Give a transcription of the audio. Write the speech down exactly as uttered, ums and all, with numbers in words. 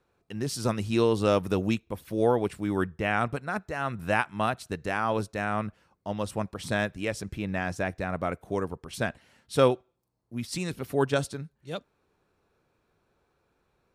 And this is on the heels of the week before, which we were down, but not down that much. The Dow was down almost one percent. The S and P and NASDAQ down about a quarter of a percent. So we've seen this before, Justin. Yep.